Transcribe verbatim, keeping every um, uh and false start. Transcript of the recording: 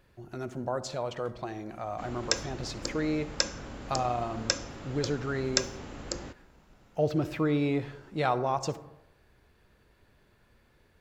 And then from Bard's Tale, I started playing, uh, I remember Fantasy three, um, Wizardry, Ultima three, yeah, lots of